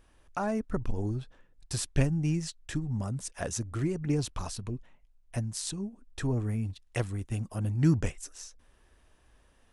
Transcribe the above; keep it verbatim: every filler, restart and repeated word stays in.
I propose to spend these two months as agreeably as possible, and so to arrange everything on a new basis.